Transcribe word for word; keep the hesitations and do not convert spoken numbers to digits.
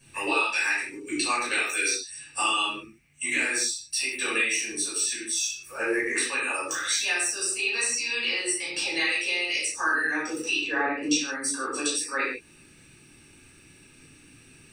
a while back, and we talked about this. Um, you guys take donations of suits. Explain how that works. Yeah, so Save a Suit is in Connecticut. It's partnered up with Patriotic Insurance Group, which is a great